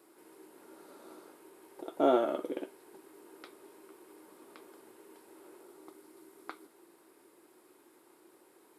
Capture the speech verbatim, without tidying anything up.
Uh, okay.